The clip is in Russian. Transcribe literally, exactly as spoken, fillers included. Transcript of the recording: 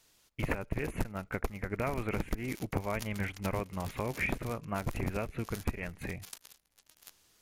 И, соответственно, как никогда возросли упования международного сообщества на активизацию Конференции.